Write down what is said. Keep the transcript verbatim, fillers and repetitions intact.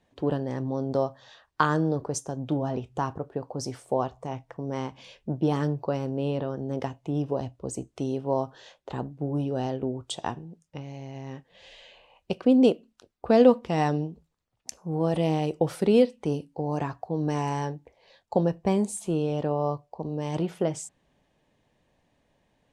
nel mondo hanno questa dualità proprio così forte, come bianco e nero, negativo e positivo, tra buio e luce. E, e quindi quello che vorrei offrirti ora come, come pensiero, come riflessione,